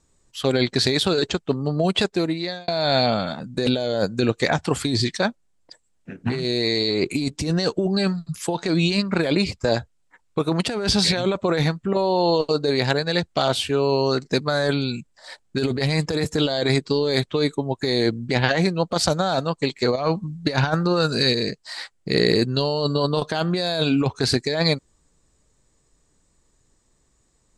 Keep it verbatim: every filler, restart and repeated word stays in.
sobre el que se hizo, de hecho, tomó mucha teoría de la, de lo que es astrofísica, Ujú. eh, y tiene un enfoque bien realista, porque muchas veces se Ok. habla, por ejemplo, de viajar en el espacio, del tema del, de los viajes interestelares y todo esto, y como que viajas y no pasa nada, ¿no? Que el que va viajando eh, eh, no, no, no cambia los que se quedan en